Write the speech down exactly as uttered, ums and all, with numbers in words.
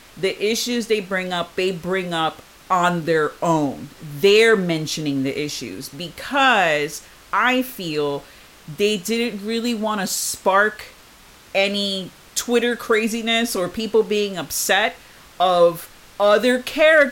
the issues they bring up, they bring up on their own. They're mentioning the issues because I feel they didn't really want to spark any Twitter craziness or people being upset of other characters